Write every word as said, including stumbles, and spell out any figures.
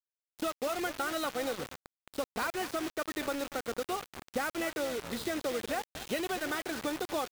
So government ನಾನಲ್ಲ final. So cabinet committee ಬಂದಿರತಕ್ಕಂಥದ್ದು cabinet decision ತಗೊಂಡ್ರೆ anyway the matter is going to court.